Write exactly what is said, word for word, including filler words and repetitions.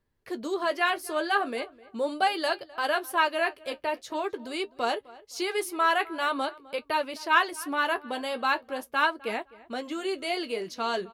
दू हजार सोलह मे मुम्बई लग अरब सागरक एकटा छोट द्वीप पर शिव स्मारक नामक एकटा विशाल स्मारक बनयबाक प्रस्तावकेँ मंजूरी देल गेल छल।